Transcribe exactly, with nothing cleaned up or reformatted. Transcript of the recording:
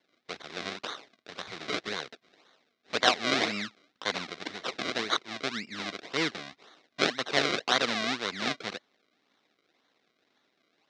with a little bit of his blood, without even cutting to his orders. He didn't need clothing, not because Adam and Eve were naked